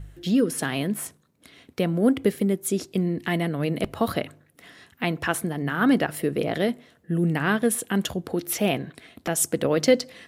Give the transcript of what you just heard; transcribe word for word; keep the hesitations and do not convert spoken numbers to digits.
Geoscience. Der Mond befindet sich in einer neuen Epoche. Ein passender Name dafür wäre Lunares Anthropozän. Das bedeutet,